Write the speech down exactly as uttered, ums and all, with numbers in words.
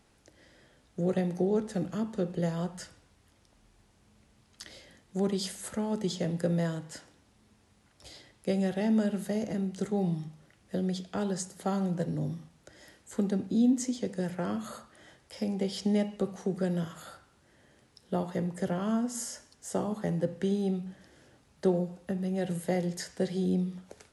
Hvor en gåten appelblad, hvor ich Freudigem gemerkt. Gänge remmer weh em drum, weil mich alles dwangden um. Von dem einzige Gerach käng dich net bekuge nach. Lauch im Gras, sauch en de Beam, do en menger Welt derhiem.